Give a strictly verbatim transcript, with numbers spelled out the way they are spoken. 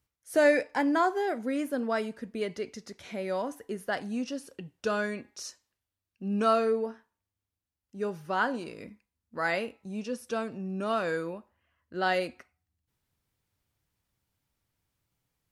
So another reason why you could be addicted to chaos is that you just don't know your value, right? You just don't know, like,